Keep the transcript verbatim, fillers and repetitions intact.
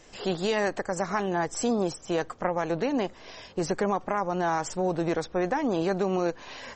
Є така загальна цінність, як права людини, і, зокрема, право на свободу віросповідання. Я думаю,